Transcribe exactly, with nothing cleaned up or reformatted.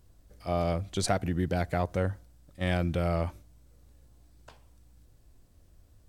Uh, just happy to be back out there. And uh,